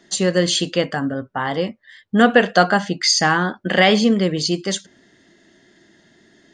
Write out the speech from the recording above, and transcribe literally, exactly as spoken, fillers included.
del xiquet amb el pare, no pertoca fixar règim de visites